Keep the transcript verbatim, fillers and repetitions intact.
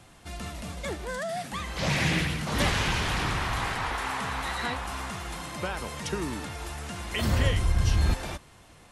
Battle two. Engage.